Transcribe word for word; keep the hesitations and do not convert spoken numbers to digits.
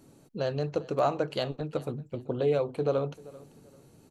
لان انت بتبقى عندك، يعني انت في, في الكليه او كده، لو انت